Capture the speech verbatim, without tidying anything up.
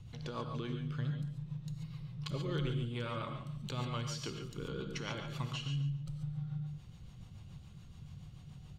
Dark blueprint. I've already uh, done most of the drag function.